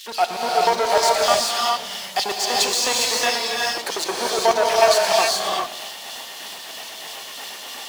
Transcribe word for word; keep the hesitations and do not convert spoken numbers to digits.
I know the moment has come, and it's interesting because the moment has come.